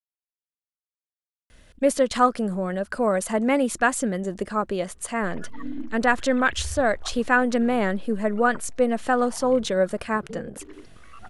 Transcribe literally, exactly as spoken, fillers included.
Mister Tulkinghorn, of course, had many specimens of the copyist's hand, and after much search he found a man who had once been a fellow soldier of the captain's.